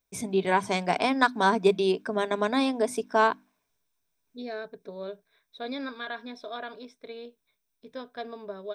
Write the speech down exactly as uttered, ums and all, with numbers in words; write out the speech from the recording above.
sendiri rasanya nggak enak, malah jadi ke mana-mana ya nggak sih, Kak? Iya, betul. Soalnya ne marahnya seorang istri, itu akan membawa